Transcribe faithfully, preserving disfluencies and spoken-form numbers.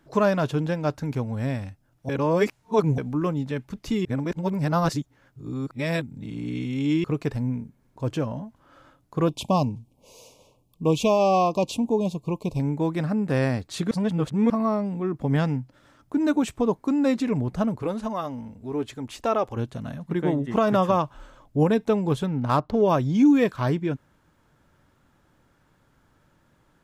우크라이나 전쟁 같은 경우에 물론 이제 푸틴은 해나가시 그렇게 된 거죠. 그렇지만 러시아가 침공해서 그렇게 된 거긴 한데 지금 상황을 보면 끝내고 싶어도 끝내지를 못하는 그런 상황으로 지금 치달아 버렸잖아요. 그리고 그러니까 우크라이나가 그렇죠. 원했던 것은 나토와 이유의 가입이었.